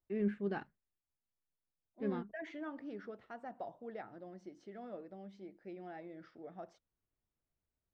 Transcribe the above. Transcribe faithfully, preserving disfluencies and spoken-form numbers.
运输的，对嗯，吗？但实际上可以说它在保护两个东西，其中有一个东西可以用来运输，然后其